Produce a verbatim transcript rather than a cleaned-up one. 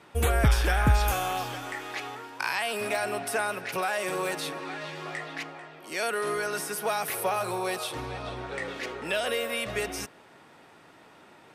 Watch out, I ain't got no time to play with you. You're the realest, that's why I fuck with you. None of these bitches